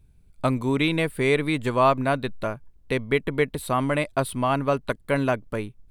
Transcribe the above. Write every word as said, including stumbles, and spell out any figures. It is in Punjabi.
ਅੰਗੂਰੀ ਨੇ ਫੇਰ ਵੀ ਜਵਾਬ ਨਾ ਦਿੱਤਾ ਤੇ ਬਿਟ ਬਿਟ ਸਾਹਮਣੇ ਅਸਮਾਨ ਵੱਲ ਤੱਕਣ ਲੱਗ ਪਈ.